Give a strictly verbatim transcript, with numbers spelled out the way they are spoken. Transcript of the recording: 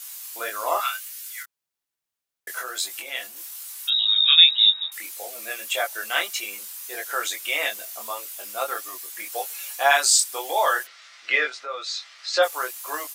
Later on, it occurs again people, and then in chapter nineteen, it occurs again among another group of people as the Lord gives those separate group